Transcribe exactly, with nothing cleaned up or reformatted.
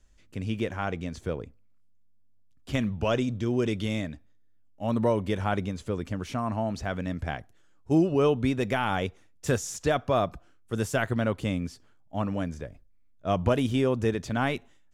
Can he get hot against Philly? Can Buddy do it again on the road, get hot against Philly? Can Rashawn Holmes have an impact? Who will be the guy to step up for the Sacramento Kings on Wednesday? Uh, Buddy Hield did it tonight.